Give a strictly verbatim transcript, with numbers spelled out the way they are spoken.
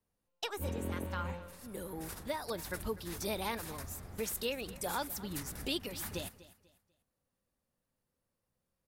It was a disaster. No, that one's for poking dead animals. For scaring dogs, we use bigger sticks.